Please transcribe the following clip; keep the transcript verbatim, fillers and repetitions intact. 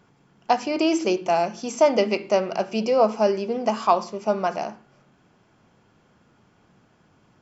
a few days later he sent the victim a video of her leaving the house with her mother